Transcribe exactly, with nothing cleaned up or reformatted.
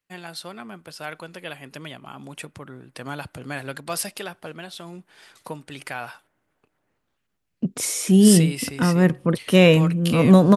En la zona me empecé a dar cuenta que la gente me llamaba mucho por el tema de las palmeras. Lo que pasa es que las palmeras son complicadas. Sí, Sí, sí, a sí. ver, ¿por qué? No, Porque no, no